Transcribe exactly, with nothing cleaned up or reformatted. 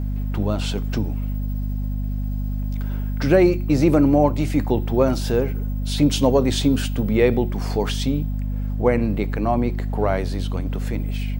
to answer to. Today is even more difficult to answer since nobody seems to be able to foresee when the economic crisis is going to finish.